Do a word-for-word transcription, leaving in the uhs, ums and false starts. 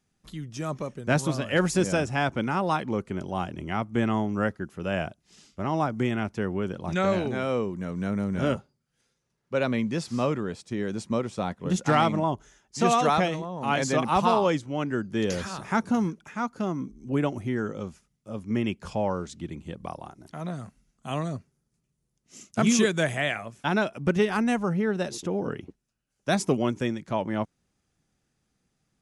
you jump up and that's run. What's ever since yeah. that's happened. I like looking at lightning. I've been on record for that, but I don't like being out there with it like no. that. No, no, no, no, no. Ugh. But I mean, this motorist here, this motorcyclist, just driving I mean, along, so, just okay. driving along. Right, and so then I've pop. always wondered this: God. how come, how come we don't hear of of many cars getting hit by lightning? I know, I don't know. I'm you, sure they have. I know, but I never hear that story. That's the one thing that caught me off.